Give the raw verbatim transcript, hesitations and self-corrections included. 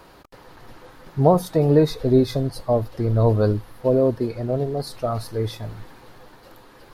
Most English editions of the novel follow the anonymous translation.